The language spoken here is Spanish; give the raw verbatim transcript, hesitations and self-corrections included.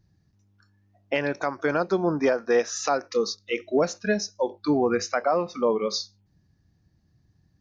En el Campeonato Mundial de Saltos Ecuestres obtuvo destacados logros.